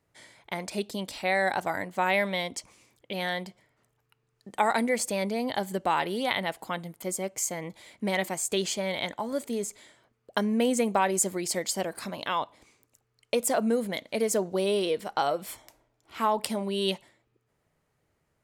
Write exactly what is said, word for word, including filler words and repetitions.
and taking care of our environment and our understanding of the body and of quantum physics and manifestation and all of these amazing bodies of research that are coming out. It's a movement. It is a wave of how can we